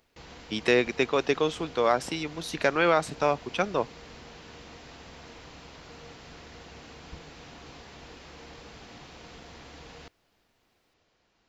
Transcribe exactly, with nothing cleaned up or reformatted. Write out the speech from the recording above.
Y te, te, co- te consulto, ¿así música nueva has estado escuchando?